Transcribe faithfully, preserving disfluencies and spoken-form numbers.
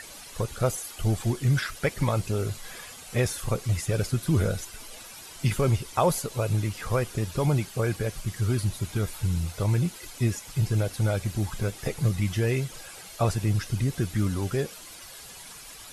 Podcast Tofu im Speckmantel. Es freut mich sehr, dass du zuhörst. Ich freue mich außerordentlich, heute Dominik Eulberg begrüßen zu dürfen. Dominik ist international gebuchter Techno-D J, außerdem studierter Biologe